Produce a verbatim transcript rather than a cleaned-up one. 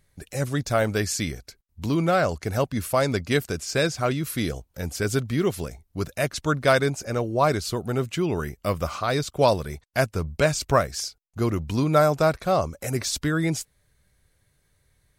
every time they see it. Blue Nile can help you find the gift that says how you feel and says it beautifully, with expert guidance and a wide assortment of jewelry of the highest quality at the best price. Go to Blue Nile dot com and experience